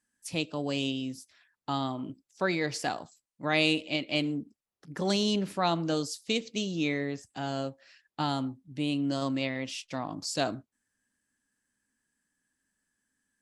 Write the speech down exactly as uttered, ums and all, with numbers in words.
takeaways um, for yourself, right? And, and glean from those fifty years of um, being the marriage strong. So